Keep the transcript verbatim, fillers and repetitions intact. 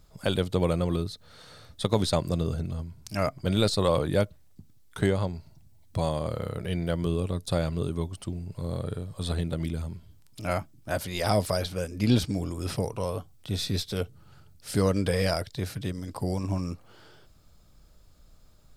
alt efter hvordan der var ledes. Så går vi sammen dernede og henter ham. Ja. Men ellers så der, jeg kører ham, på, øh, inden jeg møder, der tager jeg ham ned i vuggestuen, og, øh, og så henter Mila ham. Ja. ja, fordi jeg har jo faktisk været en lille smule udfordret de sidste fjorten dage-agtigt, fordi min kone, hun